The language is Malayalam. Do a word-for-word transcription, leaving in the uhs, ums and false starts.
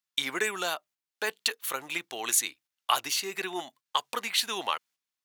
ഇവിടെയുള്ള പെറ്റ് ഫ്രണ്ട്ലി പോളിസി അതിശയകരവും അപ്രതീക്ഷിതവുമാണ്.